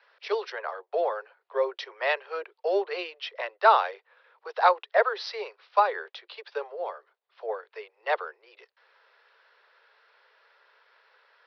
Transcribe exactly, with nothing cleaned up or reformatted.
Children are born, grow to manhood, old age, and die without ever seeing fire to keep them warm, for they never need it.